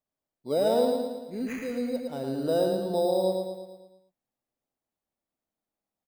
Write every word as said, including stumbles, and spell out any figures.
Well, usually I learn more